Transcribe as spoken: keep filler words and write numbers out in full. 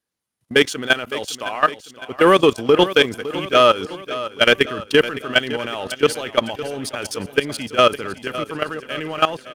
makes him an N F L star, but there are those little things that he does that I think are different from anyone else. Just like a Mahomes has some things he does that are different from every, anyone else,